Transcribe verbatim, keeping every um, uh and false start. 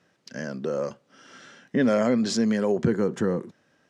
And, uh, you know, I can just see me an old pickup truck.